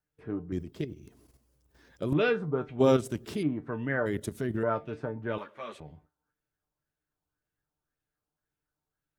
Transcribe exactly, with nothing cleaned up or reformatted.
who would be the key. Elizabeth was the key for Mary to figure out this angelic puzzle.